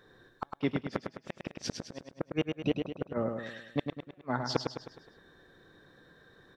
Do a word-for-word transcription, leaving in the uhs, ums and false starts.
que